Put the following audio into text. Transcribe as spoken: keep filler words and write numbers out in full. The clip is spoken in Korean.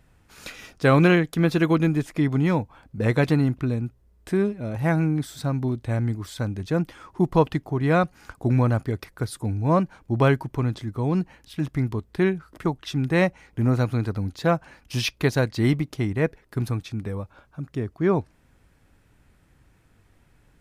자, 오늘 김현철의 골든디스크 이 부는요. 메가젠 임플란트, 해양수산부 대한민국 수산대전, 후퍼업틱 코리아, 공무원 합격 캐커스 공무원, 모바일 쿠폰은 즐거운 슬리핑보틀, 흑표침대, 르노삼성자동차, 주식회사 제이비케이랩, 금성침대와 함께했고요.